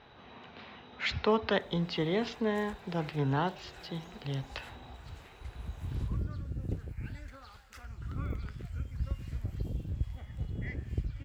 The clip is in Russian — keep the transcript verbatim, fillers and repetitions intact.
Что-то интересное до двенадцати лет.